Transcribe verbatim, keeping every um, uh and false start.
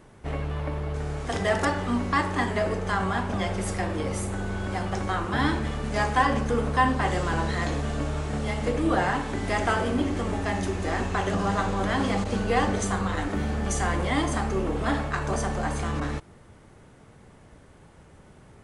Terdapat empat tanda utama penyakit skabies. Yang pertama, gatal dikeluhkan pada malam hari. Yang kedua, gatal ini ditemukan juga pada orang-orang yang tinggal bersamaan, misalnya satu rumah atau satu asrama.